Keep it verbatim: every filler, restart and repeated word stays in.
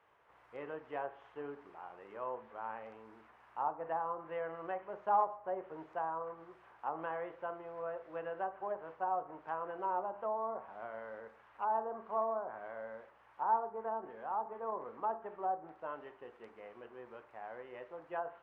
It'll just suit Lolly O'Brien. I'll go down there and make myself safe and sound. I'll marry some widow that's worth a thousand pound, and I'll adore her, I'll implore her. I'll get under, I'll get over much of blood and thunder, till she game it we will carry. It'll just